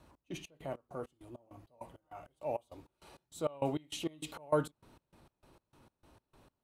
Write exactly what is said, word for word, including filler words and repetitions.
just check out her person. You'll know what I'm talking about. It's awesome. So we exchanged cards.